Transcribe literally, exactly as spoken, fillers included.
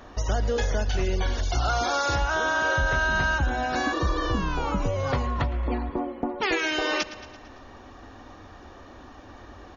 Sadosa clean. Ah.